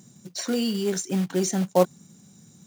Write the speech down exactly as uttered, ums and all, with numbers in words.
three years in prison for